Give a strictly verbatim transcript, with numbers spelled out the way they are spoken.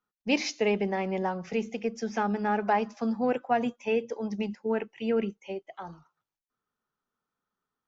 Wir streben eine langfristige Zusammenarbeit von hoher Qualität und mit hoher Priorität an.